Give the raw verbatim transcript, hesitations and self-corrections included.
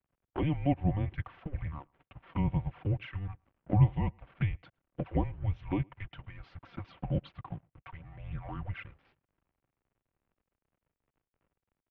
I am not romantic fool enough to further the fortune or avert the fate of one who is likely to be a successful obstacle between me and my wishes.